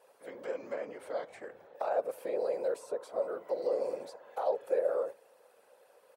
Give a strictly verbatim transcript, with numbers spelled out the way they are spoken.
having been manufactured. I have a feeling there's six hundred balloons out there